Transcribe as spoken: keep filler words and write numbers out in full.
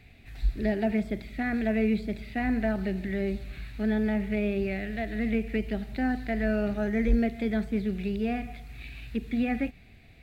L'avait cette femme, l'avait eu cette femme, Barbe Bleue. On en avait, elle les tuait toutes, alors elle les mettait dans ses oubliettes. Et puis avec